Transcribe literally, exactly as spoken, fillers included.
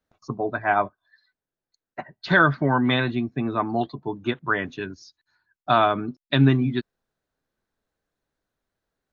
possible to have Terraform managing things on multiple Git branches, um, and then you just